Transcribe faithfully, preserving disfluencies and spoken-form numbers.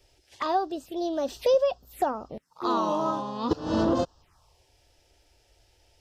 I will be singing my favorite song. Aww.